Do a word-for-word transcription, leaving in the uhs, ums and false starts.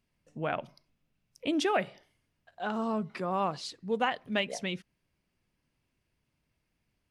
well. Enjoy. Oh, gosh. Well, that makes yeah. me